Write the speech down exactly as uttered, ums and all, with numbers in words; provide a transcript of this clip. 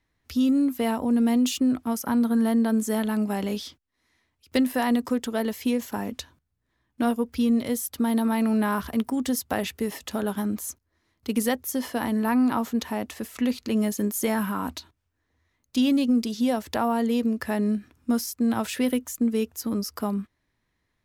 Wien wäre ohne Menschen aus anderen Ländern sehr langweilig. Ich bin für eine kulturelle Vielfalt. Neuruppin ist meiner Meinung nach ein gutes Beispiel für Toleranz. Die Gesetze für einen langen Aufenthalt für Flüchtlinge sind sehr hart. Diejenigen, die hier auf Dauer leben können, mussten auf schwierigsten Weg zu uns kommen.